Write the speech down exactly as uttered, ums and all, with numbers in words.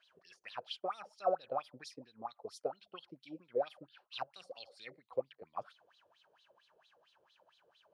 Der hat Spaß da, der läuft ein bisschen den Marco Stunt durch die Gegend, hat das auch sehr gekonnt gemacht.